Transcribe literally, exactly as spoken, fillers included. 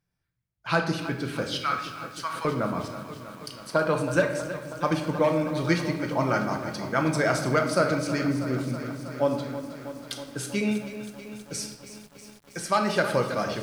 Halte ich bitte fest. Folgendermaßen. zweitausendsechs habe ich begonnen, so richtig mit Online-Marketing. Wir haben unsere erste Website ins Leben gerufen und es ging, es, es war nicht erfolgreich.